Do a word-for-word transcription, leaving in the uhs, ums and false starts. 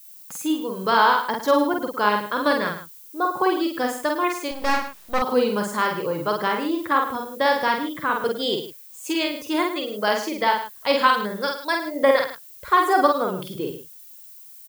ꯑꯁꯤꯒꯨꯝꯕ ꯑꯆꯧꯕ ꯗꯨꯀꯥꯟ ꯑꯃꯅ ꯃꯈꯣꯏꯒꯤ ꯀꯁꯇꯃꯔꯁꯤꯡꯗ ꯃꯈꯣꯏ ꯃꯁꯥꯒꯤ ꯑꯣꯏꯕ ꯒꯥꯔꯤ ꯈꯥꯝꯐꯝꯗ ꯒꯥꯔꯤ ꯈꯥꯝꯕꯒꯤ ꯁꯦꯟ ꯊꯤꯍꯟꯅꯤꯡꯕ ꯑꯁꯤꯗ ꯑꯩꯍꯥꯛꯅ ꯉꯛꯃꯟꯗꯅ ꯊꯥꯖꯕ ꯉꯝꯈꯤꯗꯦ ꯫